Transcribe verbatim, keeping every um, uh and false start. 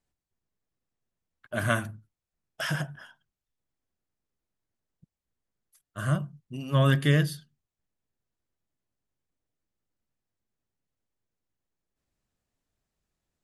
Ajá. Ajá. No, ¿de qué es?